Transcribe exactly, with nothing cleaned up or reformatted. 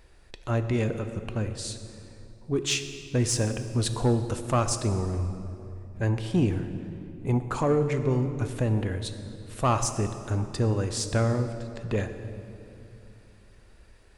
idea of the place, which, they said, was called the fasting room, and here incorrigible offenders fasted until they starved to death.